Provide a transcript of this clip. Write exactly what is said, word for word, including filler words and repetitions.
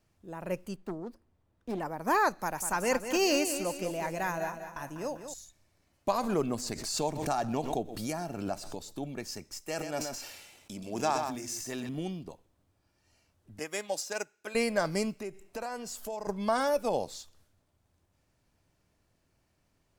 la rectitud y la verdad para, para saber, saber qué es lo que le agrada a Dios. Pablo nos exhorta a no copiar las costumbres externas y mudables del mundo. Debemos ser plenamente transformados.